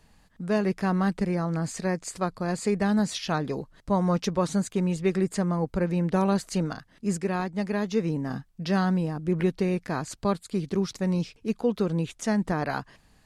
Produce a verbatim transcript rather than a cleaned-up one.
Velika materijalna sredstva koja se i danas šalju, pomoć bosanskim izbjeglicama u prvim dolascima, izgradnja građevina, džamija, biblioteka, sportskih, društvenih i kulturnih centara,